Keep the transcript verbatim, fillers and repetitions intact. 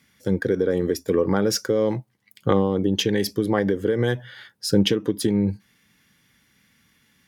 încrederea investitorilor, mai ales că, din ce ne-ai spus mai devreme, sunt cel puțin